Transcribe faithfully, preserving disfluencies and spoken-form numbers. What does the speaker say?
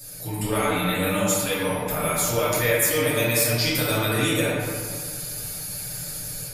culturali nella nostra Europa. La sua creazione venne sancita da una delibera